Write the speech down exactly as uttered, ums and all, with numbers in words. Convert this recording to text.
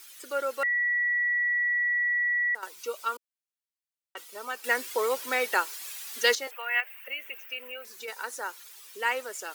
बरोबर ज्यो माध्यमांतल्यान पळोवंक मेळटा जशें गोंयांत थ्री सिक्स्टी न्यूज जे आसा लायव्ह आसा